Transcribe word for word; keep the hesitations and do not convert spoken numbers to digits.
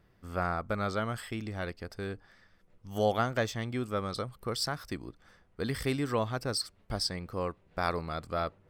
و به نظر من خیلی حرکت واقعا قشنگی بود و به نظرم کار سختی بود، ولی خیلی راحت از پس این کار بر اومد و